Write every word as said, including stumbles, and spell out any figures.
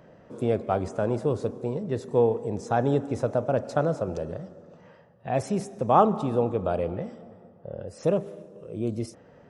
एक पाकिस्तानी से हो सकती हैं जिसको इंसानियत की सतह पर अच्छा ना समझा जाए। ऐसी तमाम चीज़ों के बारे में सिर्फ ये जिस